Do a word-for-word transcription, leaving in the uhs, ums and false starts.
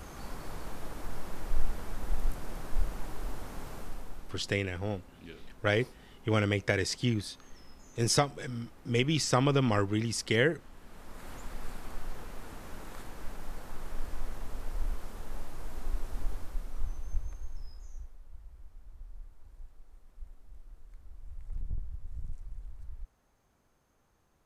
for staying at home, yeah. right? You want to make that excuse. And some, maybe some of them are really scared.